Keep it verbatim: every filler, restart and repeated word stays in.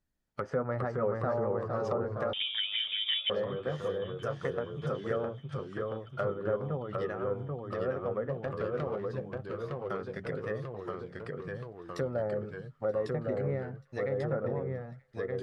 hồi xưa mày hay ngồi sau ngồi sau sau lưng tao để xong cái tấn thử vô thử vô ừ lớn rồi gì đó lớn rồi nhớ còn mấy lần tắt chữa rồi mấy lần tắt chữa rồi cái kiểu thế cái kiểu thế chung là vào đây chắc thì nghe dễ cái nhất là đúng không dễ cái